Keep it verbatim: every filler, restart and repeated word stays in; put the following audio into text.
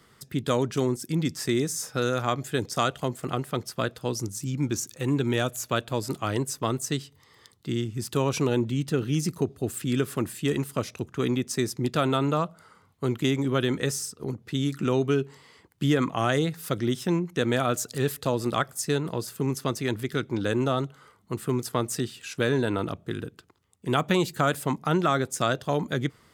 S und P Dow Jones Indizes äh, haben für den Zeitraum von Anfang zweitausendsieben bis Ende März zweitausendeinundzwanzig die historischen Rendite-Risikoprofile von vier Infrastrukturindizes miteinander und gegenüber dem S und P Global B M I verglichen, der mehr als elftausend Aktien aus fünfundzwanzig entwickelten Ländern und fünfundzwanzig Schwellenländern abbildet. In Abhängigkeit vom Anlagezeitraum ergibt